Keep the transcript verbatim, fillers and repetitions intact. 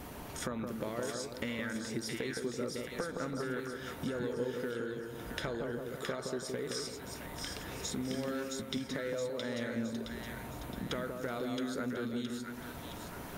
from the bars, and his face was of burnt umber, yellow ochre color across his face. Some more detail and dark values underneath